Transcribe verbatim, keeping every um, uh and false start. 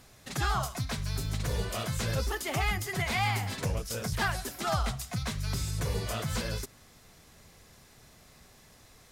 Robot says. Put your hands in the air. Robot says. Touch the floor. Robot says.